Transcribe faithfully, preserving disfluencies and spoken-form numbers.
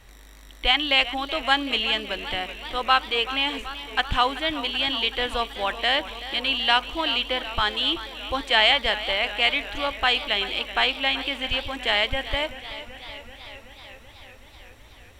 Ten lakh हो तो one million बनता है। तो अब आप देख लें a thousand million litres of water यानी लाखों लीटर पानी पहुंचाया जाता है, कैरिड थ्रू अ पाइपलाइन, एक पाइपलाइन के जरिए पहुंचाया जाता है